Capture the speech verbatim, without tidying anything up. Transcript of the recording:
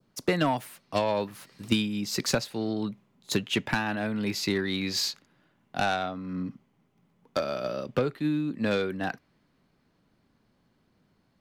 spin-off of the successful to Japan-only series um, uh, Boku no Nat